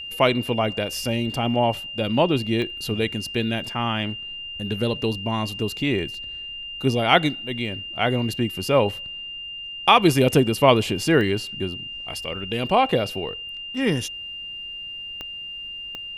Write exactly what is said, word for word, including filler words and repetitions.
fighting for like that same time off that mothers get so they can spend that time and develop those bonds with those kids. Because like I can, again, I can only speak for self. Obviously, I take this father shit serious because I started a damn podcast for it. Yes.